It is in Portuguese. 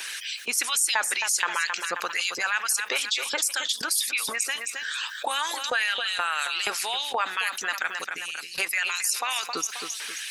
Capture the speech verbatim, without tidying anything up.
E se você abrisse a máquina para poder revelar, você perdia o restante dos filmes, né? Quando ela levou a máquina para poder revelar as fotos,